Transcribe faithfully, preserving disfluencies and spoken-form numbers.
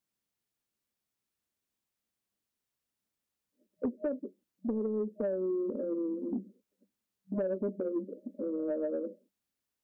Except there is a, um, there is a big, uh,